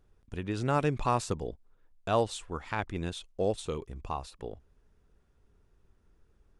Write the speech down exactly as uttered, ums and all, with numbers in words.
But it is not impossible, else were happiness also impossible.